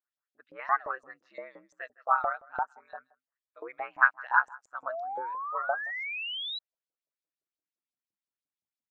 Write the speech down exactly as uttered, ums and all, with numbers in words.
The piano is in tune, said Clara, passing them, but we may have to ask someone to move it for us.